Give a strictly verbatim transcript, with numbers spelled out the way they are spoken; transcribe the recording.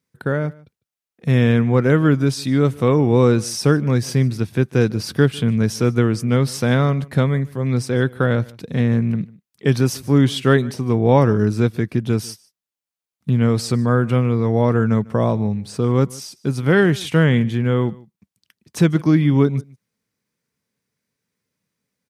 aircraft. And whatever this U F O was certainly seems to fit that description. They said there was no sound coming from this aircraft, and it just flew straight into the water as if it could just, you know, submerge under the water, no problem. So it's it's very strange. You know, typically you wouldn't